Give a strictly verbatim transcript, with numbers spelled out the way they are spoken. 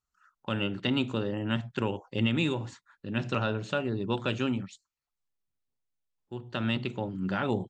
con el técnico de nuestros enemigos, de nuestros adversarios, de Boca Juniors, justamente con Gago.